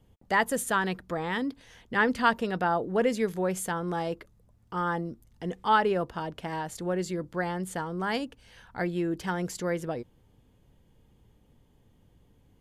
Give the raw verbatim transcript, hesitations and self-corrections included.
That's a sonic brand. Now I'm talking about, what does your voice sound like on an audio podcast? What does your brand sound like? Are you telling stories about your